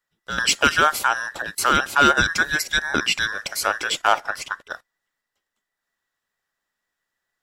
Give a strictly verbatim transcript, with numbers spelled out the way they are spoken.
Die Sprecher von Polizei und Feuerwehr Tunesien wünschten interessante Sprachnachrichten.